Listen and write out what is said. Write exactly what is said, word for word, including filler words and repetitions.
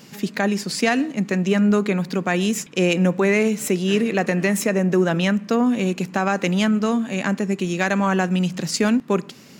fiscal y social, entendiendo que nuestro país eh, no puede seguir la tendencia de endeudamiento eh, que estaba teniendo eh, antes de que llegáramos a la administración, porque